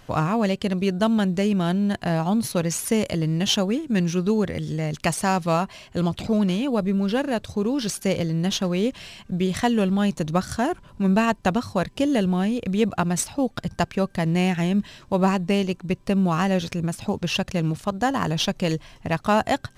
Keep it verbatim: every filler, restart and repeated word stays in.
وقع، ولكن بيتضمن دايما عنصر السائل النشوي من جذور الكاسافا المطحونة، وبمجرد خروج السائل النشوي بيخلوا المي تتبخر، ومن بعد تبخر كل المي بيبقى مسحوق التابيوكا الناعم، وبعد ذلك بتتم معالجة المسحوق بالشكل المفضل على شكل رقائق